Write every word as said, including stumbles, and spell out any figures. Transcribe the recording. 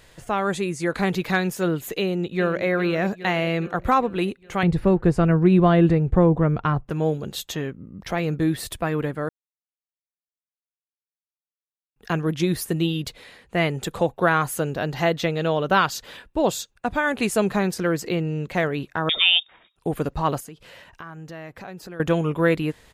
Authorities, your county councils in your area um, are probably trying to focus on a rewilding programme at the moment to try and boost biodiversity and reduce the need then to cut grass and, and hedging and all of that. But apparently some councillors in Kerry are over the policy, and uh, Councillor Donald Grady